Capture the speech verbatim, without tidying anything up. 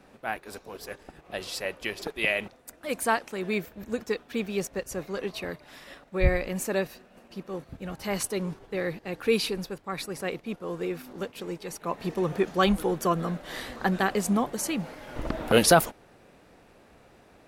back, as opposed to, as you said, just at the end. Exactly. We've looked at previous bits of literature where instead of people, you know, testing their uh, creations with partially sighted people, they've literally just got people and put blindfolds on them, and that is not the same. Brilliant stuff.